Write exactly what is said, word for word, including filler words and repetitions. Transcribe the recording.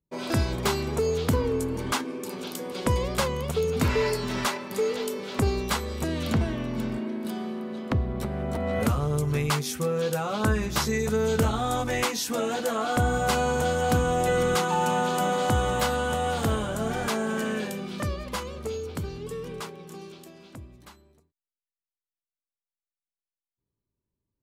रामेश्वराय Shiv रामेश्वराय।